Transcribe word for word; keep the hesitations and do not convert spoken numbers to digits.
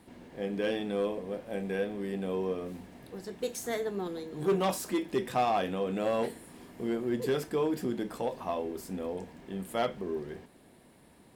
And then, you know, and then we, you know... Um, it was a big ceremony. We could not skip the car, you know, no. we, we just go to the courthouse, you know, in February.